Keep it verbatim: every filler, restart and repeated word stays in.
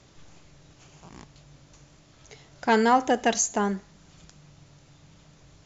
канал татарстан